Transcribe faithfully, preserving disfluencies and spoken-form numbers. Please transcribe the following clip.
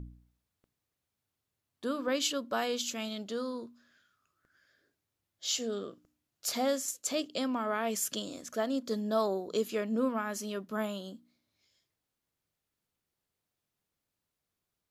Do racial bias training. Do, shoot, test, take M R I scans. Because I need to know if your neurons in your brain